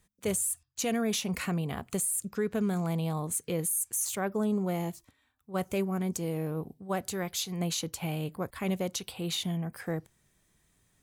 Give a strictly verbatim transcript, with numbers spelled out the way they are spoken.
this generation coming up, this group of millennials is struggling with what they want to do, what direction they should take, what kind of education or career.